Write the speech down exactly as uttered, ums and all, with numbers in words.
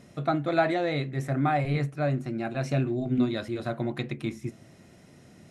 tanto el área de, de ser maestra, de enseñarle hacia alumnos y así, o sea, como que te quisiste